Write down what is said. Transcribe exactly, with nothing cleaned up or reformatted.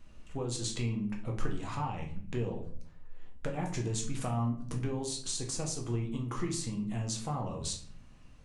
was esteemed a pretty high bill. But after this, we found the bills successively increasing as follows.